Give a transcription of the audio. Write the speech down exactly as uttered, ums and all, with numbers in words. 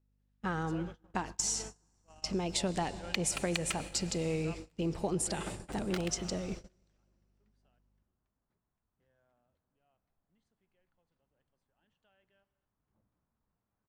um, but to make sure that this frees us up to do the important stuff that we need to do.